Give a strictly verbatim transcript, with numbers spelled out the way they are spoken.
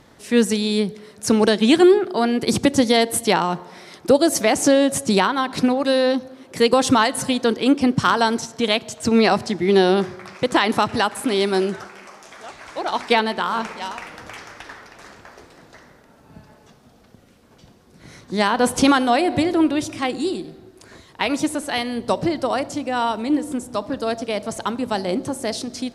für Sie zu moderieren. Und ich bitte jetzt ja, Doris Wessels, Diana Knodel, Gregor Schmalzried und Inken Paland direkt zu mir auf die Bühne. Bitte einfach Platz nehmen. Oder auch gerne da. Ja. Ja, das Thema neue Bildung durch K I. Eigentlich ist es ein doppeldeutiger, mindestens doppeldeutiger, etwas ambivalenter Session-Titel.